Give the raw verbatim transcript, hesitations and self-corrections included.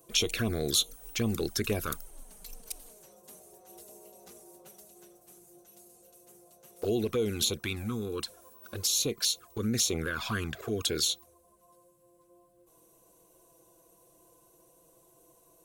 camels, jumbled together. All the bones had been gnawed, and six were missing their hind quarters.